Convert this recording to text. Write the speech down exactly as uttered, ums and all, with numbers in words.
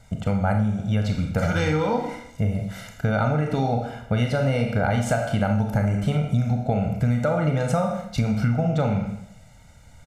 좀 많이 이어지고 있더라고요. 그래요? 예, 그 아무래도 뭐 예전에 그 아이스하키 남북 단일팀, 인국공 등을 떠올리면서 지금 불공정